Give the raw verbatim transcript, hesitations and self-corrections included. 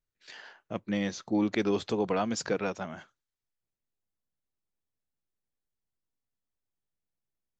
अपने स्कूल के दोस्तों को बड़ा मिस कर रहा था मैं।